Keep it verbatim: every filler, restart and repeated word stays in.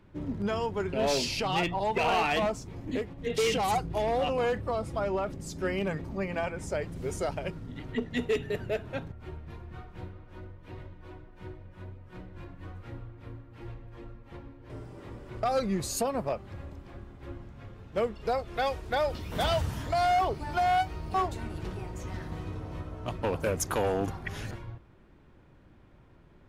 No, but it just oh, shot all the God. way across. It, it shot all the way across my left screen and clean out of sight to the side. Oh, you son of a! No, no, no, no, no, no, no! Oh, that's cold.